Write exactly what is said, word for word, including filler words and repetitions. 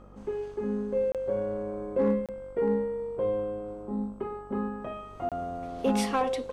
It's hard to